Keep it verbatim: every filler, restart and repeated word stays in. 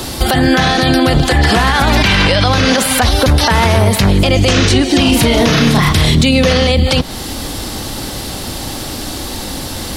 Been running with the crowd, you're the one to sacrifice anything to please him. Do you really think